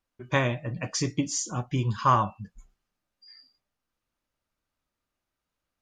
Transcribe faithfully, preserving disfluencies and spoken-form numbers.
repair and exhibits are being harmed.